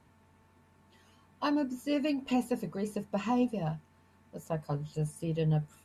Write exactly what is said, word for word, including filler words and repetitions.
I'm observing passive-aggressive behavior, the psychologist said in a